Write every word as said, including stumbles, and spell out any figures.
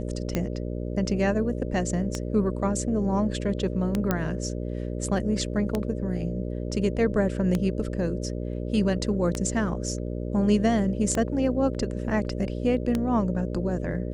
tent, and together with the peasants who were crossing the long stretch of mown grass, slightly sprinkled with rain, to get their bread from the heap of coats, he went towards his house. Only then he suddenly awoke to the fact that he had been wrong about the weather.